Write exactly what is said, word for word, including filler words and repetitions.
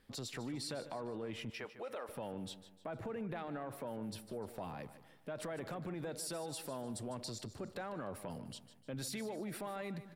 us to reset our relationship with our phones by putting down our phones for five. That's right, a company that sells phones wants us to put down our phones. And to see what we find,